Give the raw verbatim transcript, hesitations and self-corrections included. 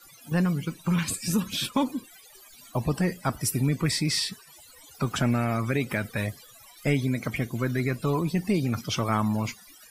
Δεν νομίζω ότι μπορώ να στις δώσω. Οπότε από τη στιγμή που εσείς το ξαναβρήκατε, έγινε κάποια κουβέντα για το γιατί έγινε αυτός ο γάμος?